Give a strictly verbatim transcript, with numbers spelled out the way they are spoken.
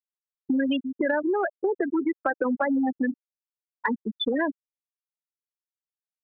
Но ведь все равно это будет потом понятно. А сейчас...